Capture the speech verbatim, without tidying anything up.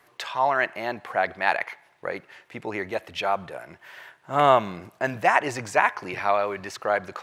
tolerant and pragmatic, right? People here get the job done. Um, and that is exactly how I would describe the